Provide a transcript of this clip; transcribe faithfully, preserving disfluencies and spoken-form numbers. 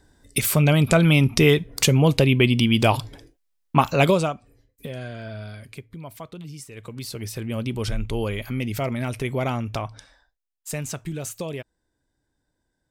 e fondamentalmente c'è molta ripetitività. Ma la cosa eh, che più mi ha fatto desistere è che ho visto che servivano tipo cento ore, a me di farmene altre quaranta senza più la storia